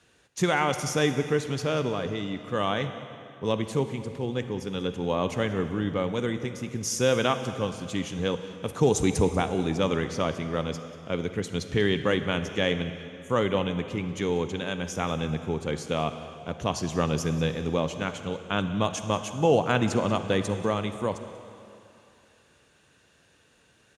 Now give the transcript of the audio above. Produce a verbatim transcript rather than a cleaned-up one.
Two hours to save the Christmas hurdle, I hear you cry. Well, I'll be talking to Paul Nicholls in a little while, trainer of Rubo, and whether he thinks he can serve it up to Constitution Hill. Of course, we talk about all these other exciting runners over the Christmas period. Braveman's Game and Frodon in the King George and M S Allen in the Kauto Star, uh, plus his runners in the in the Welsh National, and much, much more. And he's got an update on Bryony Frost.